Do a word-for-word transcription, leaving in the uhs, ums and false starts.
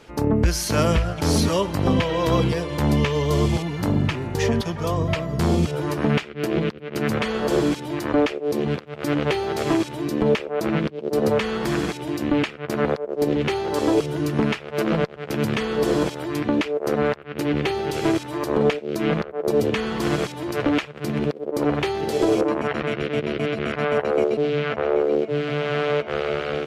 به سر سای آغوش تو دارم.